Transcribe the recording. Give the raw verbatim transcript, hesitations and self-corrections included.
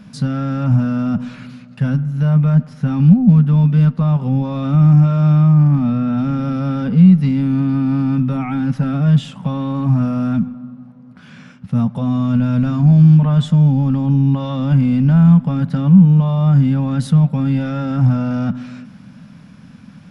ساها كذبت ثمود بطغواها إذ انبعث أشقاها فقال لهم رسول الله ناقة الله وسقياها